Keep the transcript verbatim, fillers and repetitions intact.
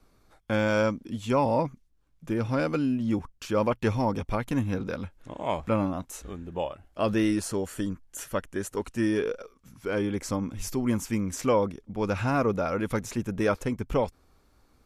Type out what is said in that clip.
Uh, ja, det har jag väl gjort. Jag har varit i Hagaparken en hel del. Ja, bland annat. Underbar. Ja, det är ju så fint faktiskt. Och det är ju liksom historiens vingslag både här och där. Och det är faktiskt lite det jag tänkte prata